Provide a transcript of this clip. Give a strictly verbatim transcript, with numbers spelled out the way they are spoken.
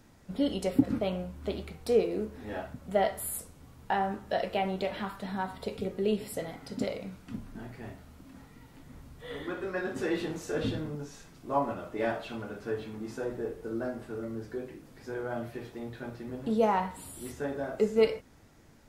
completely different thing that you could do. Yeah. That's, um, but again, you don't have to have particular beliefs in it to do. Okay. And with the meditation sessions long enough, the actual meditation, would you say that the length of them is good? Because they're around fifteen, twenty minutes? Yes. You say that? Is it?